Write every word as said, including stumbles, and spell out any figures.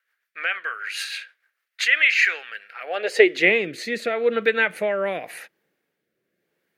members. Jimmy Schulman. I want to say James. See, so I wouldn't have been that far off.